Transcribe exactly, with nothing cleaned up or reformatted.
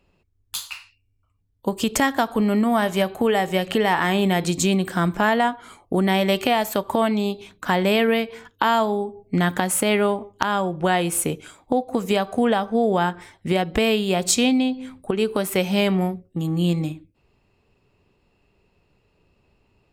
Ukitaka kununua vyakula vya kila aina jijini Kampala, unaelekea sokoni Kalere au Nakasero au Bwaise. Huku vyakula huwa vya bei ya chini kuliko sehemu nyingine.